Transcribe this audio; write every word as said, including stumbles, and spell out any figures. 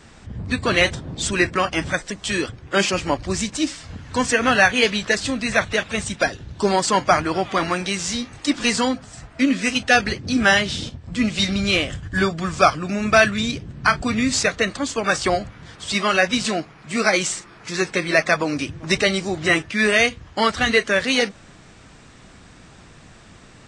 de connaître, sous les plans infrastructure, un changement positif concernant la réhabilitation des artères principales. Commençons par le rond-point Mwangezi qui présente une véritable image d'une ville minière. Le boulevard Lumumba, lui, a connu certaines transformations suivant la vision du Raïs Joseph Kabila Kabange. Des caniveaux bien curés en train d'être réhabilités